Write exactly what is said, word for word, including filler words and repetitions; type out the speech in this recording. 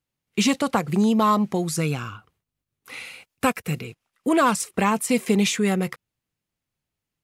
že to tak vnímám pouze já. Tak tedy, u nás v práci finišujeme k